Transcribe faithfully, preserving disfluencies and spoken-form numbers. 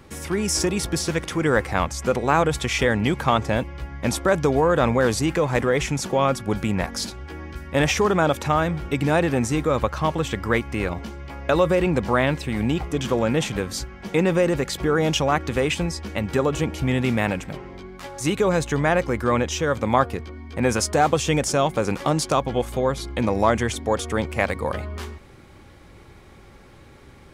three city-specific Twitter accounts that allowed us to share new content and spread the word on where Zico hydration squads would be next. In a short amount of time, Ignited and Zico have accomplished a great deal, elevating the brand through unique digital initiatives, innovative experiential activations, and diligent community management. Zico has dramatically grown its share of the market and is establishing itself as an unstoppable force in the larger sports drink category.